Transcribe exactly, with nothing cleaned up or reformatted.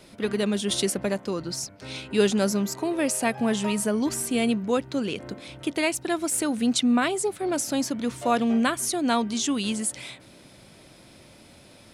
Programa Justiça para Todos. E hoje nós vamos conversar com a juíza Luciane Bortoleto, que traz para você, ouvinte, mais informações sobre o Fórum Nacional de Juízes